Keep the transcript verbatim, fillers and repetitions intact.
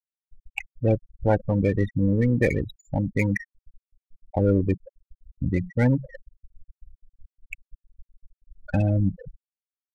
that platform that is moving, there is something a little bit different, and